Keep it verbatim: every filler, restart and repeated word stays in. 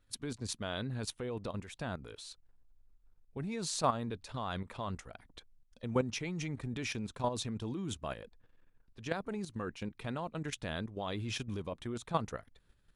This businessman has failed to understand this. When he has signed a time contract, and when changing conditions cause him to lose by it, the Japanese merchant cannot understand why he should live up to his contract.